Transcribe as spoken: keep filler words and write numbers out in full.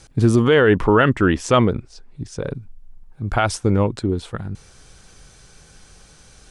"It is a very peremptory summons," he said, and passed the note to his friend.